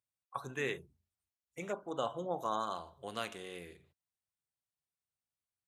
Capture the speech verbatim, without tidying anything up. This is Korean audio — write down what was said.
아, 근데 생각보다 홍어가 워낙에